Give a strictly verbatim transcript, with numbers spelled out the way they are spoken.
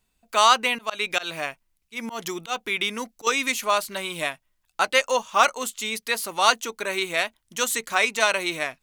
ਉਕਾ ਦੇਣ ਵਾਲੀ ਗੱਲ ਹੈ ਕਿ ਮੌਜੂਦਾ ਪੀੜ੍ਹੀ ਨੂੰ ਕੋਈ ਵਿਸ਼ਵਾਸ ਨਹੀਂ ਹੈ ਅਤੇ ਉਹ ਹਰ ਉਸ ਚੀਜ਼ 'ਤੇ ਸਵਾਲ ਚੁੱਕ ਰਹੀ ਹੈ ਜੋ ਸਿਖਾਈ ਜਾ ਰਹੀ ਹੈ।